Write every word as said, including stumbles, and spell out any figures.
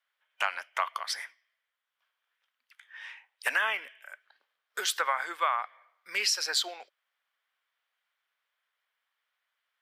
tänne takaisin. Ja näin, ystävä hyvä, missä se sun